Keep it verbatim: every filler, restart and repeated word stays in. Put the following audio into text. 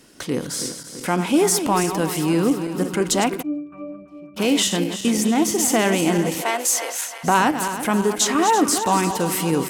clues. From his point of view, the projectification is necessary and defensive. But from the child's point of view,